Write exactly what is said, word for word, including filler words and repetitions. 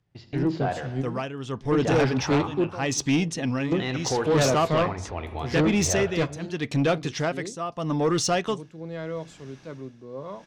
Insider. The rider was reported to have been traveling at high speeds and running at least four stoplights. Deputies say they attempted to conduct a traffic stop on the motorcycle.